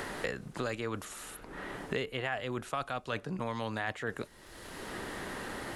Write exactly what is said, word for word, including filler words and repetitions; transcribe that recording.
it, like it would, f- it it, ha- it would fuck up like the normal natural